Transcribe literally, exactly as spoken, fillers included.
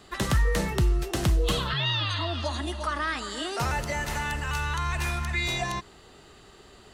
बहनी कराई।